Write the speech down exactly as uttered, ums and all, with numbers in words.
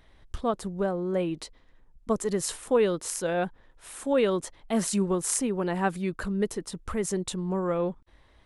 Plot well laid. But it is foiled, sir. Foiled, as you will see when I have you committed to prison tomorrow.